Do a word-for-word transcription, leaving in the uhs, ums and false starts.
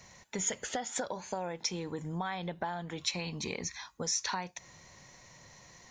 The successor authority with minor boundary changes was titled